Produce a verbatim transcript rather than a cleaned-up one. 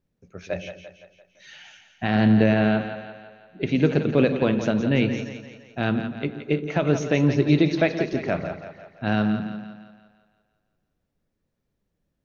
the profession. And uh, if you look at the bullet points underneath, um, it, it covers things that you'd expect it to cover. Um,